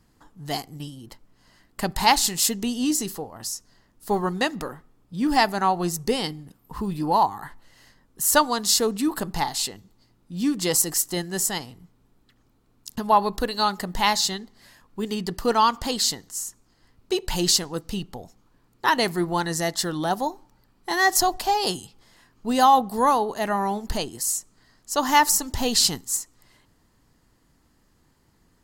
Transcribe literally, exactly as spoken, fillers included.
that need. Compassion should be easy for us. For remember, you haven't always been who you are. Someone showed you compassion. You just extend the same. And while we're putting on compassion, we need to put on patience. Be patient with people. Not everyone is at your level, and that's okay. We all grow at our own pace. So have some patience.